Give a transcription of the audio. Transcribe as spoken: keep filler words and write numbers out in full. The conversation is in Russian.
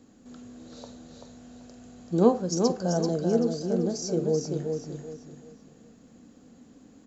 Новости коронавируса на сегодня.